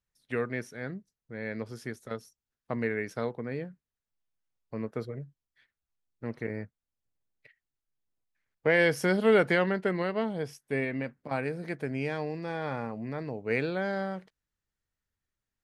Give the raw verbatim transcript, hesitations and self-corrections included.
Journey's End. Eh, no sé si estás familiarizado con ella o no te suena. Ok. Pues es relativamente nueva. Este, me parece que tenía una, una novela.